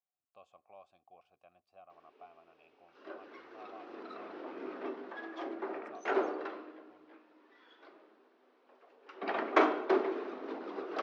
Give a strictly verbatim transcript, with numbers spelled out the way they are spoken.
tuossa on closing kurssit ja nyt seuraavana päivänä niin kun